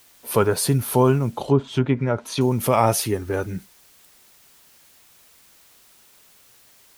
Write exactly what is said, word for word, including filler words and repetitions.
vor der sinnvollen und großzügigen Aktion für Asien werden.